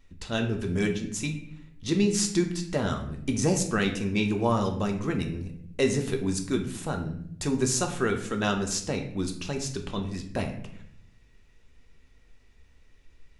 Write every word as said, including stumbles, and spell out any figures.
In time of emergency, Jimmy stooped down, exasperating me the while by grinning, as if it was good fun, till the sufferer from our mistake was placed upon his back.